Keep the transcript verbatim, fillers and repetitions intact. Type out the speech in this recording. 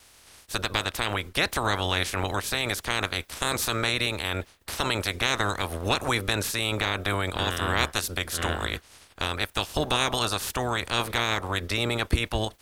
so that by the time we get to Revelation, what we're seeing is kind of a consummating and coming together of what we've been seeing God doing all throughout this big story. Um, if the whole Bible is a story of God redeeming a people